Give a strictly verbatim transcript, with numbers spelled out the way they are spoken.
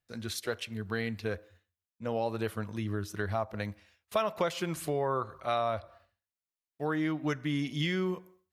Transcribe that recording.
and just stretching your brain to know all the different levers that are happening. Final question for uh, for you would be, you